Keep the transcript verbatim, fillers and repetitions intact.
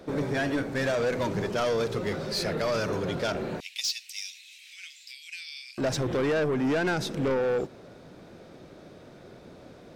¿Este año espera haber concretado esto que se acaba de rubricar? ¿En qué sentido? Bueno, ahora... Las autoridades bolivianas lo